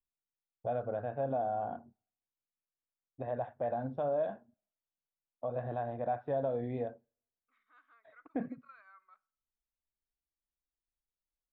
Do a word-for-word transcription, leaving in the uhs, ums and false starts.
Claro, pero es desde la, desde la esperanza de, o desde la desgracia de lo vivido. Creo que un poquito de ambas.